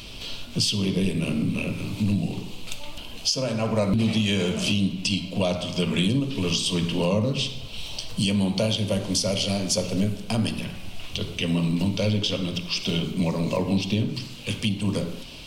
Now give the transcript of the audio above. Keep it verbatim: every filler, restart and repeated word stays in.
Açoeirena no Muro. Será inaugurado no dia vinte e quatro de abril, pelas dezoito horas, e a montagem vai começar já exatamente amanhã. Portanto, que é uma montagem que geralmente custa, demora alguns tempos. A pintura